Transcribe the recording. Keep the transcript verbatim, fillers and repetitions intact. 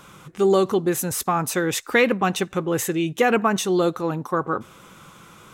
the local business sponsors, create a bunch of publicity, get a bunch of local and corporate